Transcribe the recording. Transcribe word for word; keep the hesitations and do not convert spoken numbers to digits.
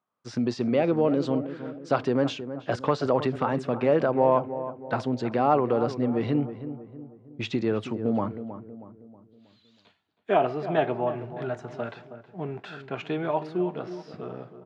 dass es ein bisschen mehr geworden ist und sagt der Mensch, es kostet auch den Verein zwar Geld, aber das ist uns egal oder das nehmen wir hin. Wie steht ihr dazu, Roman? Ja, das ist mehr geworden in letzter Zeit. Und da stehen wir auch zu, dass äh,